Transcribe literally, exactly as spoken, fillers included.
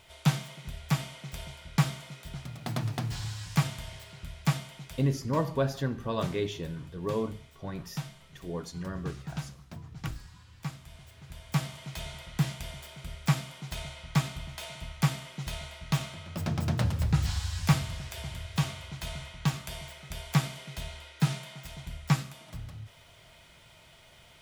In its northwestern prolongation, the road points towards Nuremberg Castle.